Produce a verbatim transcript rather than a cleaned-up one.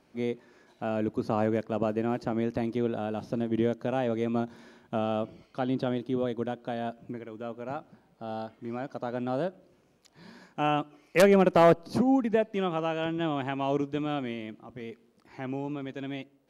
ගේ ලොකු සහයෝගයක් ලබා දෙනවා. චමිල් thank you ලස්සන වීඩියෝ එකක් කරා. ඒ වගේම කලින් චමිල් කිව්වා වගේ ගොඩක් අය මේකට උදව් කරා. බිමල් කතා කරනවද? ඒ වගේම මට තව චූටි දෙයක් තියෙනවා කතා කරන්න. මම හැම අවුරුද්දම මේ අපේ හැමෝම මෙතන මේ